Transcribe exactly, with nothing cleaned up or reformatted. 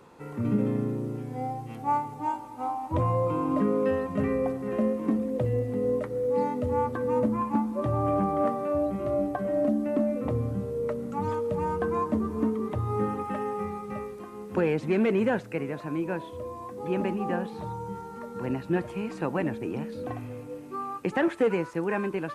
Pues bienvenidos, queridos amigos. Bienvenidos. Buenas noches o buenos días. Están ustedes seguramente los